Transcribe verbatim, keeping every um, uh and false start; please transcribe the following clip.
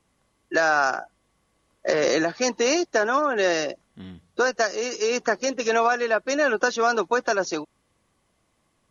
la eh, la gente esta, ¿no? Le, mm. Toda esta, esta gente que no vale la pena lo está llevando puesta a la seguridad.